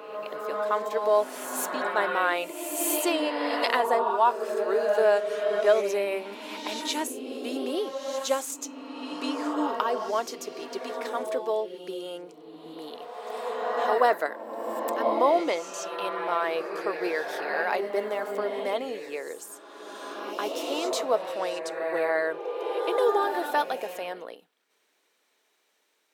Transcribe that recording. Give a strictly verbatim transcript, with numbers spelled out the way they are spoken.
and feel comfortable, speak my mind, sing as I walk through the building, and just be me. Just be who I want it to be, to be comfortable being me. However, a moment in my career here, I'd been there for many years, I came to a point where it no longer felt like a family.